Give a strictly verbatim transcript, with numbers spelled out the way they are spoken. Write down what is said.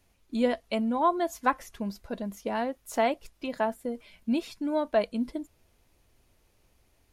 Ihr enormes Wachstumspotenzial zeigt die Rasse nicht nur bei intensiver